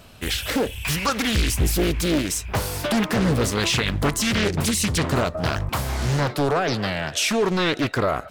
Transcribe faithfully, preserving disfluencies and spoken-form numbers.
Взбодрись, не суетись. Только мы возвращаем потери десятикратно. Натуральная черная икра.